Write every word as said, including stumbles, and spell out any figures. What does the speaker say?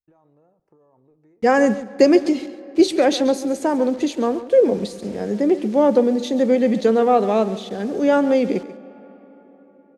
Yani demek ki hiçbir aşamasında sen bunun pişmanlık duymamışsın yani. Demek ki bu adamın içinde böyle bir canavar varmış yani. Uyanmayı bekliyor.